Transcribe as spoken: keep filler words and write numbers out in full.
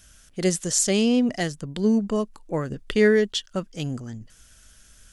It is the same as the Blue Book or the Peerage of England.